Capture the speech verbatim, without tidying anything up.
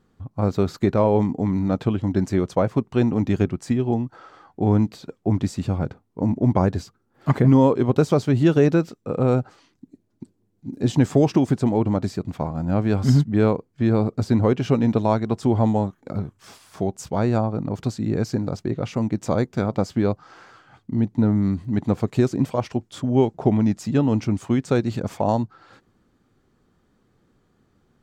Also es geht auch um, um natürlich um den C O zwei Footprint und die Reduzierung und um die Sicherheit, um, um beides. Okay. Nur über das, was wir hier reden, äh, ist eine Vorstufe zum automatisierten Fahren. Ja, wir, mhm. wir, wir sind heute schon in der Lage dazu, haben wir äh, vor zwei Jahren auf der C E S in Las Vegas schon gezeigt, ja, dass wir mit, einem, mit einer Verkehrsinfrastruktur kommunizieren und schon frühzeitig erfahren,